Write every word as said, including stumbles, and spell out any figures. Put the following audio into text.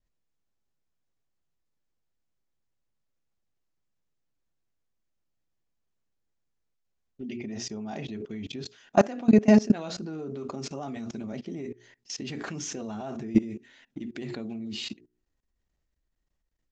Ele cresceu mais depois disso. Até porque tem esse negócio do, do cancelamento, né? Vai que ele seja cancelado e, e perca alguns.